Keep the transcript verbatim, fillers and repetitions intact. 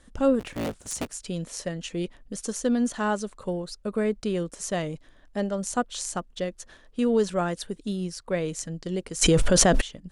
poetry of the sixteenth century, Mister Symonds has, of course, a great deal to say, and on such subjects he always writes with ease, grace, and delicacy of perception.